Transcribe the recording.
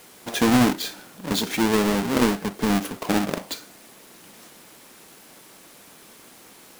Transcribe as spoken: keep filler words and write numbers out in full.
Tonight, as if you were already preparing for combat.